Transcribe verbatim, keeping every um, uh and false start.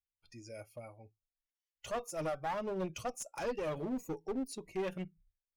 diese Erfahrung. Trotz aller Warnungen, trotz all der Rufe umzukehren,